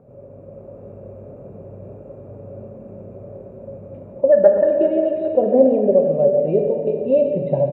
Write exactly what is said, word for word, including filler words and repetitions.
હવે દખલ કેરીની સ્પર્ધાની અંદર વાત કરીએ તો કે એક જાત